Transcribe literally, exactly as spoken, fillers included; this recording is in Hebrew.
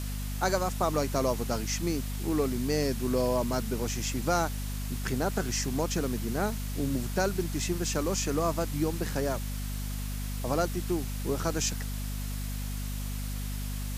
אגב, אף פעם לא הייתה לו עבודה רשמית, הוא לא לימד, הוא לא עמד בראש ישיבה. מבחינת הרשומות של המדינה, הוא מובטל בן תשעים ושלוש שלא עבד יום בחייו. אבל אל תטעו, הוא אחד השקטים.